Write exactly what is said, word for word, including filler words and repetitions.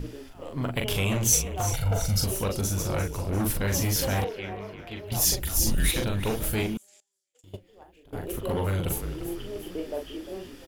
man erkennt es beim Kochen sofort, dass es alkoholfrei ist, weil gewisse Gerüche dann doch fehlen, die stark vergoren werden.